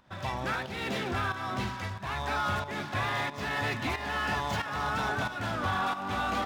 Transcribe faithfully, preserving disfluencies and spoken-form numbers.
Not getting wrong. Pack up your bags and get out of town. Run along.